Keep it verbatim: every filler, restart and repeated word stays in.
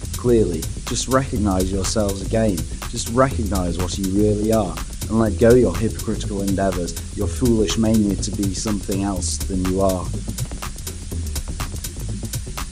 clearly. Just recognise yourselves again. Just recognise what you really are and let go your hypocritical endeavours, your foolish mania to be something else than you are.